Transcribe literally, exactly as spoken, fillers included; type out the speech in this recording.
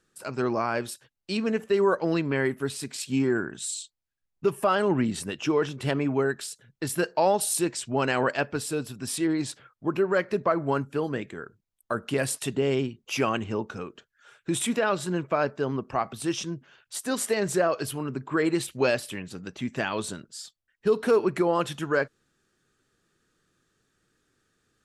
of their lives, even if they were only married for six years. The final reason that George and Tammy works is that all six one-hour episodes of the series were directed by one filmmaker, our guest today, John Hillcoat, whose two thousand five film The Proposition still stands out as one of the greatest westerns of the two thousands. Hillcoat would go on to direct